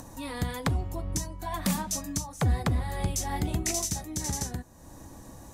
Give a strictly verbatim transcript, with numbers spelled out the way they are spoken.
niya. Lungkot ng kahapon mo, sana'y kalimutan na.